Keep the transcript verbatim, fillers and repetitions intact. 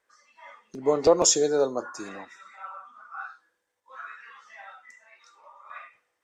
Il buon giorno si vede dal mattino.